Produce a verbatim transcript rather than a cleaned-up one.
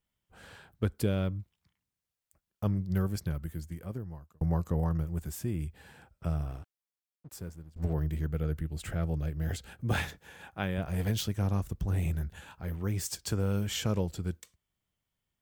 But um, I'm nervous now because the other Marco, Marco Arment with a C, uh, it says that it's boring to hear about other people's travel nightmares. But I, uh, I eventually got off the plane and I raced to the shuttle to the